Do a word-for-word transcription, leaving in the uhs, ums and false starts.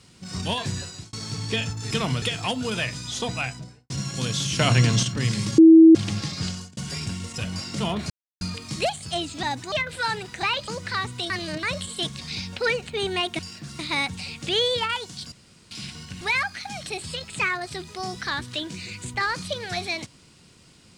What? Get, get on with it. Get on with it. Stop that. All this shouting and screaming. There. Go on. This is the Radiophonic broadcasting on the ninety-six point three megahertz B H. Welcome to six hours of broadcasting, starting with an